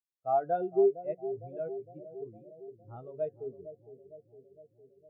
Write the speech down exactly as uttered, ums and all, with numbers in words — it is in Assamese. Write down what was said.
কাৰডাল গৈ এক মহিলাৰ পিঠিত পৰি ঘাঁ লগাই থৈ গ'ল।